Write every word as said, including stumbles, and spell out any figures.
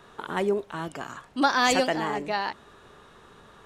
Maayong aga. Maayong aga.